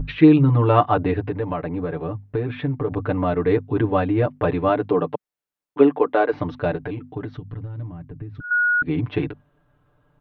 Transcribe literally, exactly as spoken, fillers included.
റഷ്യയിൽ നിന്നുള്ള അദ്ദേഹത്തിന്റെ മടങ്ങിവരവ് പേർഷ്യൻ പ്രഭുക്കന്മാരുടെ ഒരു വലിയ പരിവാരത്തോടൊപ്പം മുഗൾ കൊട്ടാര സംസ്കാരത്തിൽ ഒരു സുപ്രധാന മാറ്റത്തെ സൂചിപ്പിക്കുകയും ചെയ്തു.